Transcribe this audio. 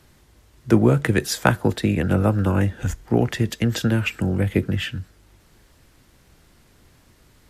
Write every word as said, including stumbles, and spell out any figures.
The work of its faculty and alumni have brought it international recognition.